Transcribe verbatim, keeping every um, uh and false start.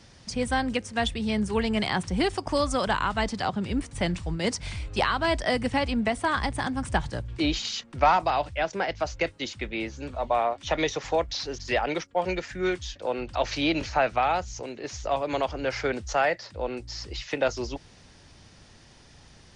Tesan gibt zum Beispiel hier in Solingen Erste-Hilfe-Kurse oder arbeitet auch im Impfzentrum mit. Die Arbeit äh, gefällt ihm besser, als er anfangs dachte. Ich war aber auch erstmal etwas skeptisch gewesen, aber ich habe mich sofort sehr angesprochen gefühlt und auf jeden Fall war es und ist auch immer noch eine schöne Zeit und ich finde das so super.